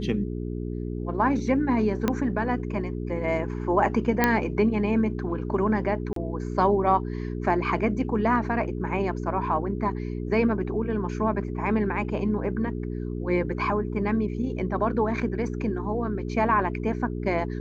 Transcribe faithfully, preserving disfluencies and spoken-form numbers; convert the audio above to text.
gym؟ والله الgym هي ظروف البلد كانت آه، في وقت كده الدنيا نامت والكورونا جات والثورة، فالحاجات دي كلها فرقت معايا بصراحة. وأنت زي ما بتقول المشروع بتتعامل معاه كأنه ابنك وبتحاول تنمي فيه، أنت برضه واخد risk إن هو متشال على كتافك